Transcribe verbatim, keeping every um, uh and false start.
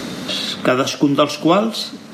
cadascun dels quals